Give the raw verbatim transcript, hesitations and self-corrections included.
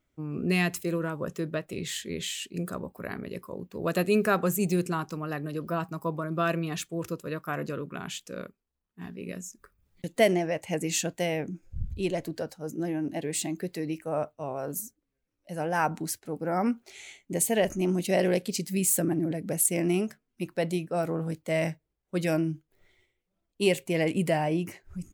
négy fél órával többet, és, és inkább akkor elmegyek autóval. Tehát inkább az időt látom a legnagyobb gátnak abban, hogy bármilyen sportot, vagy akár a gyaloglást elvégezzük. A te nevedhez és a te életutathoz nagyon erősen kötődik a, az, ez a lábbusz program, de szeretném, hogyha erről egy kicsit visszamenőleg beszélnénk, mégpedig arról, hogy te hogyan értél el idáig, hogy